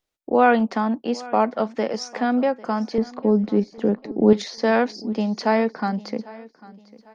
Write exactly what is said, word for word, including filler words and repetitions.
Warrington is part of the Escambia County School District, which serves the entire county.